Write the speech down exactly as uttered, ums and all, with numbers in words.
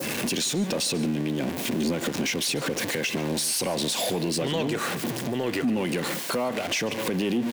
интересует, особенно меня. Не знаю, как насчет всех. Это, конечно, сразу сходу загнул. Многих. Многих. Многих. Как, да. черт подери,